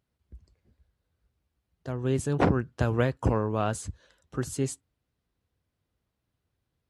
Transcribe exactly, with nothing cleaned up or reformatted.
The reason for the record was persistence.